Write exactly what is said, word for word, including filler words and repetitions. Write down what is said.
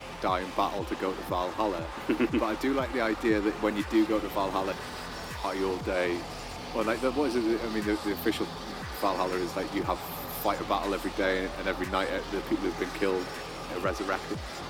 die in battle to go to Valhalla. But I do like the idea that when you do go to Valhalla, party all day, or like the, what is it? I mean, the, the official Valhalla is like you have fight a battle every day and every night. The people who've been killed are resurrected.